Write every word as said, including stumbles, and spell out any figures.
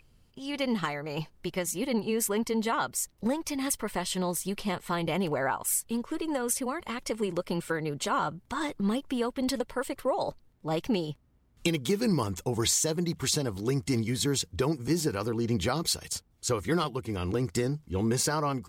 You didn't hire me because you didn't use LinkedIn Jobs. LinkedIn has professionals you can't find anywhere else, including those who aren't actively looking for a new job, but might be open to the perfect role, like me. In a given month, over seventy percent of LinkedIn users don't visit other leading job sites. So if you're not looking on LinkedIn, you'll miss out on